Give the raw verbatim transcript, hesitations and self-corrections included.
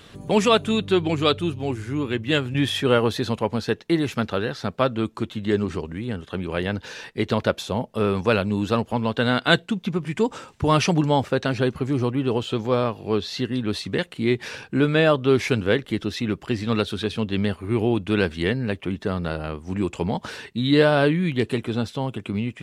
Bonjour à toutes, bonjour à tous, bonjour et bienvenue sur R E C cent trois point sept et les chemins de traverse. Un pas de quotidienne aujourd'hui, notre ami Brian étant absent. Euh, voilà, nous allons prendre l'antenne un, un tout petit peu plus tôt pour un chamboulement en fait. Hein. J'avais prévu aujourd'hui de recevoir euh, Cyril Aucibert, qui est le maire de Schönefeld, qui est aussi le président de l'association des maires ruraux de la Vienne. L'actualité en a voulu autrement. Il y a eu, il y a quelques instants, quelques minutes,